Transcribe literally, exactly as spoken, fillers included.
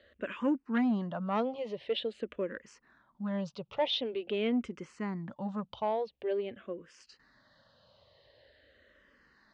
But hope reigned among his official supporters, whereas depression began to descend over Paul's brilliant host.